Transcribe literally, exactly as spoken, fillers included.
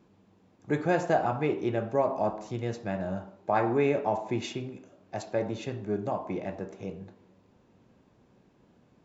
requests that are made in a broad or tenuous manner by way of fishing expedition will not be entertained